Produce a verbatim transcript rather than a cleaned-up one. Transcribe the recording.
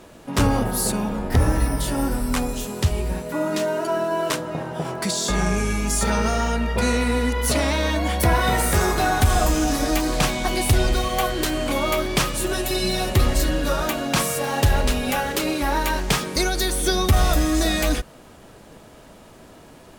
그림처럼 멈춘 네가 보여. 그 시선 끝엔 닿을 수가 없는, 안길 수도 없는 곳, 수면 위에 비친 건 사랑이 아니야. 이뤄질 수 없는